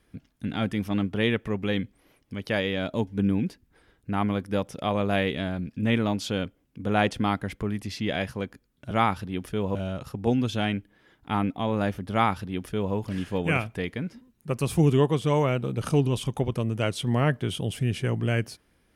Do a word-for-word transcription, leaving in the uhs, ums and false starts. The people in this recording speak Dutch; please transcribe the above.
een uiting van een breder probleem wat jij uh, ook benoemt. Namelijk dat allerlei uh, Nederlandse beleidsmakers, politici eigenlijk ragen die op veel uh, gebonden zijn aan allerlei verdragen die op veel hoger niveau worden ja, getekend. Dat was vroeger ook al zo. Hè. De, de gulden was gekoppeld aan de Duitse mark, dus ons financieel beleid